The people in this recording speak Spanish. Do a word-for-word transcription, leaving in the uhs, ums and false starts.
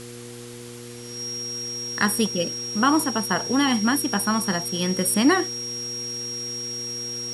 Así que vamos a pasar una vez más y pasamos a la siguiente escena.